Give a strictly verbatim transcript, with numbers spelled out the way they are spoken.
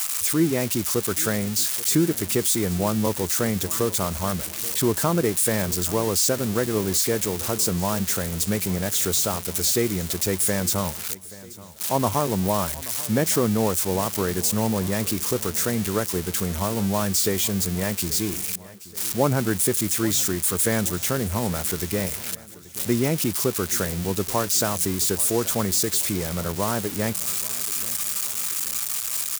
Three Yankee Clipper trains, two to Poughkeepsie and one local train to Croton Harmon, to accommodate fans, as well as seven regularly scheduled Hudson Line trains making an extra stop at the stadium to take fans home. On the Harlem Line, Metro North will operate its normal Yankee Clipper train directly between Harlem Line stations and Yankees E. one fifty-three Street for fans returning home after the game. The Yankee Clipper train will depart southeast at four twenty-six p m and arrive at Yankee